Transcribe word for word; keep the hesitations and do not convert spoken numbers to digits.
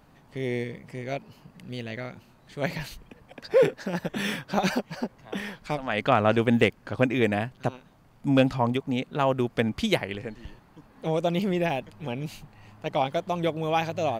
คือคือก็มีอะไรก็ช่วยกันครับสมัยก่อนเราดูเป็นเด็กกับคนอื่นนะแต่เมืองทองยุคนี้เราดูเป็นพี่ใหญ่เลยทันทีโอ้ตอนนี้มีแต่เหมือนแต่ก่อนก็ต้องยกมือไหว้เขาตลอด